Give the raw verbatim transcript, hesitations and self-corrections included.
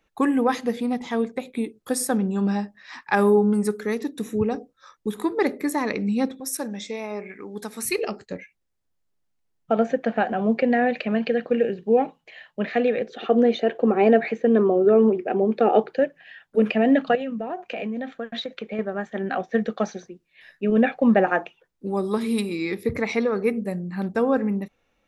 كل واحدة فينا تحاول تحكي قصة من يومها أو من ذكريات الطفولة، وتكون مركزة على إن هي توصل مشاعر وتفاصيل أكتر. خلاص اتفقنا، ممكن نعمل كمان كده كل اسبوع، ونخلي بقية صحابنا يشاركوا معانا بحيث ان الموضوع يبقى ممتع اكتر. وكمان نقيم بعض كأننا في ورشة كتابة مثلا او سرد قصصي، ونحكم بالعدل. والله فكرة حلوة جدا، هنطور من